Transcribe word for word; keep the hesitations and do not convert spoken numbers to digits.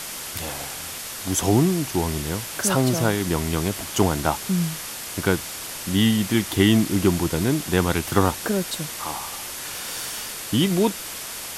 예, 무서운 조항이네요. 그렇죠. 상사의 명령에 복종한다. 음. 그러니까 니들 개인 의견보다는 내 말을 들어라. 그렇죠. 아, 이 뭐